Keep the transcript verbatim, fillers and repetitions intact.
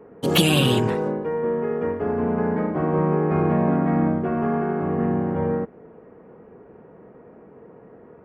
Game.